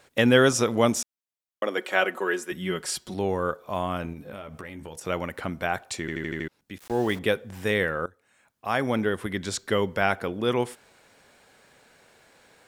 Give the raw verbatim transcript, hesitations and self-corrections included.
And there is a, once one of the categories that you explore on uh, BrainVolts that I want to come back to. Before we get there, I wonder if we could just go back a little